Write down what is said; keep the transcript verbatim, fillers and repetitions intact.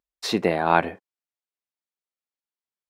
地である。